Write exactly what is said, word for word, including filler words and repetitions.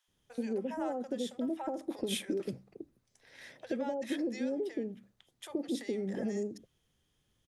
Çözüyordum. Ben Her arkadaşımla arkadaşımla farklı farklı konuşuyordum. konuşuyorum. Acaba Acaba diyorum diyorum diyorum ki ki çok çok mu mu şeyim şeyim yani yani